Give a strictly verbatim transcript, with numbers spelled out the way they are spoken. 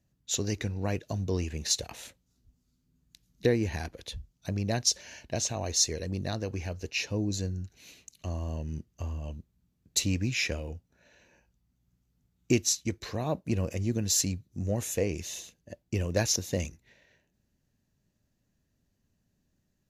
so they can write unbelieving stuff. There you have it. I mean, that's that's how I see it. I mean, now that we have the Chosen um, um, T V show, it's you prob you know, and you're going to see more faith. You know, that's the thing.